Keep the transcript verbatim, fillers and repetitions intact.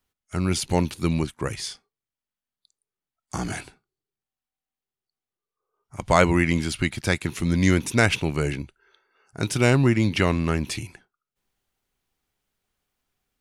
and respond to them with grace. Amen. Our Bible readings this week are taken from the New International Version, and today I'm reading John nineteen.